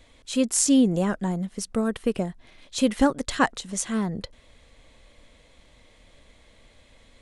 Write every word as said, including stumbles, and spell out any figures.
She had seen the outline of his broad figure. She had felt the touch of his hand.